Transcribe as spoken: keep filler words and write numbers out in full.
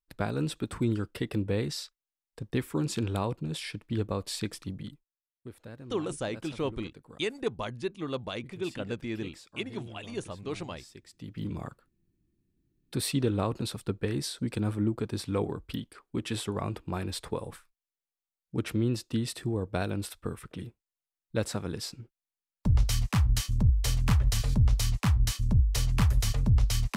balance between your kick and bass, the difference in loudness should be about six decibels. ുള്ള cycle ഷോപ്പിൽ എന്റെ ബഡ്ജറ്റിലുള്ള ബൈക്കുകൾ കണ്ടെത്തിയതിൽ എനിക്ക് വലിയ സന്തോഷമായി. six decibel mark. To see the loudness of the bass, we can have a look at this lower peak, which is around minus twelve, which means these two are balanced perfectly. Let's have a listen.